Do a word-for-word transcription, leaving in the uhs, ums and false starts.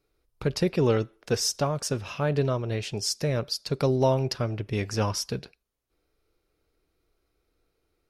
particular, the stocks of high-denomination stamps took a long time to be exhausted.